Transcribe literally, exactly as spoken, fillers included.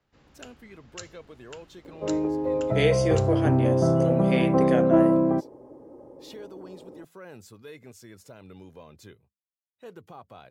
Base your को हानियस तुम है इंतकाल Share the wings with your friends so they can see it's time to move on too. Head to Popeye.